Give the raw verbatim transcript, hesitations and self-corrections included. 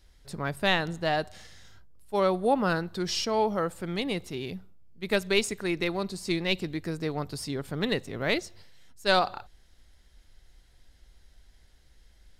to my fans that for a woman to show her femininity, because basically they want to see you naked because they want to see your femininity, right? So